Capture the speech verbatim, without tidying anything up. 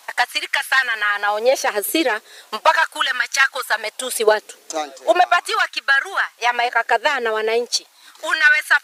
Akasirika sana na anaonyesha hasira mpaka kule Machakos ametusi watu. Umepatiwa kibarua ya maeka kadhaa na wananchi. Unaweza